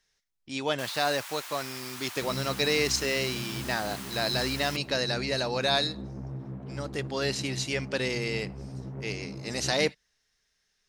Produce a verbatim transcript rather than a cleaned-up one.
Y bueno, ya después con, viste, cuando uno crece y nada, la, la dinámica de la vida laboral, no te podés ir siempre eh, en esa época